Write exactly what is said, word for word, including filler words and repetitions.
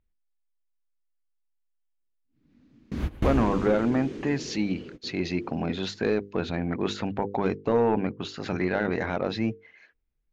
Bueno, realmente sí, sí, sí, como dice usted, pues a mí me gusta un poco de todo, me gusta salir a viajar así.